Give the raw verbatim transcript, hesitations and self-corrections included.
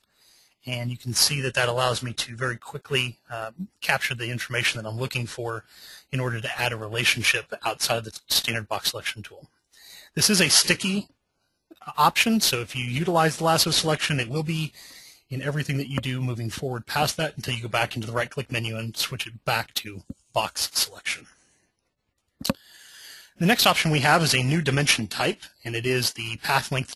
And you can see that that allows me to very quickly uh, capture the information that I'm looking for in order to add a relationship outside of the standard box selection tool. This is a sticky option, so if you utilize the lasso selection, it will be in everything that you do moving forward past that until you go back into the right-click menu and switch it back to box selection. The next option we have is a new dimension type, and it is the path length